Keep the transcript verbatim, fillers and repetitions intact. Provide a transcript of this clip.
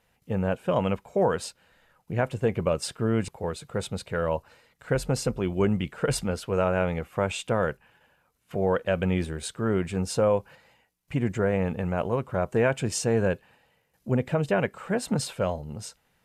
in that film. And of course, we have to think about Scrooge, of course, A Christmas Carol. Christmas simply wouldn't be Christmas without having a fresh start for Ebenezer Scrooge. And so Peter Dre and, and Matt Lillicrap, they actually say that when it comes down to Christmas films,